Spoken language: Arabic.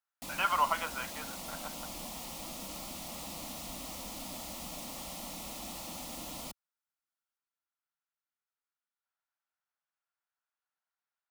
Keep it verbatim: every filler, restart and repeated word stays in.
خبر وحاجه زي كده.